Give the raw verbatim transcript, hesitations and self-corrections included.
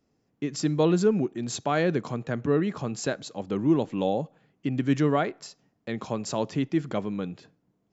Its symbolism would inspire the contemporary concepts of the rule of law, individual rights, and consultative government.